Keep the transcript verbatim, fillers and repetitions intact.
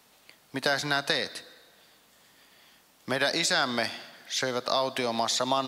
Mitä sinä teet? Meidän isämme söivät autiomaassa